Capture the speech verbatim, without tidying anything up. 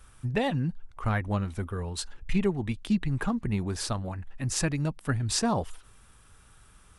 "Then," cried one of the girls, "Peter will be keeping company with someone and setting up for himself."